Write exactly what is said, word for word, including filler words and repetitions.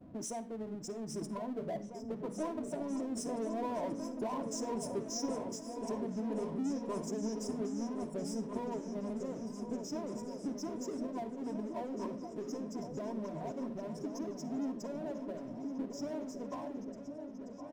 Something in Genesis motivates. But before the foundation of the world, God chose the church to be the vehicle to which He would manifest His glory in the earth. The church, the church isn't likely to be over. The church is done when heaven comes. The church is an eternal thing. The church, the body, the church.